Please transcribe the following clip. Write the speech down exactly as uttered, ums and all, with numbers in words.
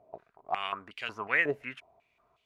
Um, because the way the future